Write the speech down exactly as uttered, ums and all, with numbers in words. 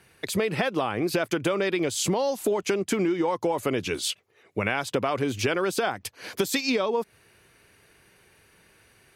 made headlines after donating a small fortune to New York orphanages. When asked about his generous act, the C E O of